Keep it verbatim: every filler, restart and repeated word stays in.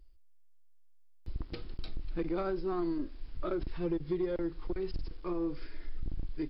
Hey guys, um, I've had a video request of the